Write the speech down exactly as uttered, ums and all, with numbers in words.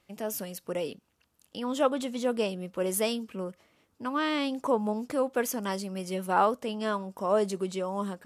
tentações por aí. Em um jogo de videogame, por exemplo, não é incomum que o personagem medieval tenha um código de honra